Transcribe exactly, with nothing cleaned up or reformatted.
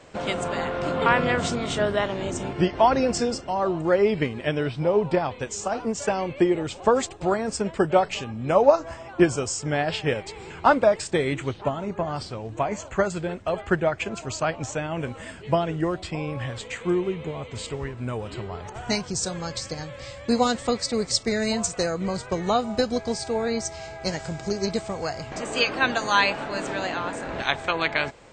Kids back. I've never seen a show that amazing. The audiences are raving, and there's no doubt that Sight and Sound Theater's first Branson production, Noah, is a smash hit. I'm backstage with Bonnie Basso, Vice President of Productions for Sight and Sound, and Bonnie, your team has truly brought the story of Noah to life. Thank you so much, Stan. We want folks to experience their most beloved biblical stories in a completely different way. To see it come to life was really awesome. I felt like I was